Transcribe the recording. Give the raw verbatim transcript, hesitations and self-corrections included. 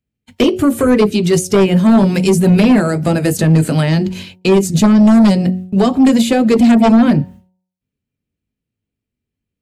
They preferred if you just stay at home is the mayor of Buena Vista, Newfoundland. It's John Norman. Welcome to the show. Good to have you on.